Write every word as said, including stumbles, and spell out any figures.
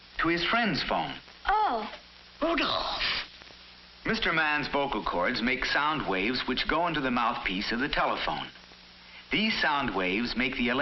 to his friend's phone. Oh. Rudolph. Mister Mann's vocal cords make sound waves which go into the mouthpiece of the telephone. These sound waves make the